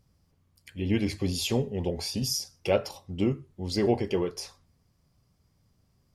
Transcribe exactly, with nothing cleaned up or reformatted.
Les lieux d'exposition ont donc six, quatre, deux ou zéro cacahuètes.